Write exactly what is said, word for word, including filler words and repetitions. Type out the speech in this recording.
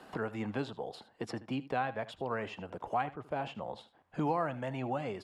of the Invisibles. It's a deep dive exploration of the quiet professionals who are in many ways